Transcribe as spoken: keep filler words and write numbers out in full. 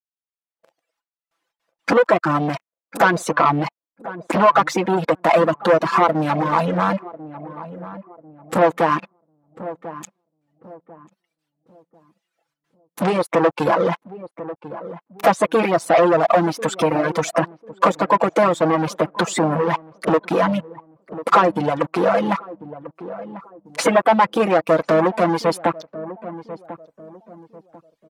Lukekaamme, tanssikaamme. Nuo kaksi viihdettä eivät tuota harmia maailmaan. Voltaire. Viesti lukijalle. Tässä kirjassa ei ole omistuskirjoitusta, koska koko teos on omistettu sinulle, lukijani. Kaikille lukijoille. Sillä tämä kirja kertoo lukemisesta,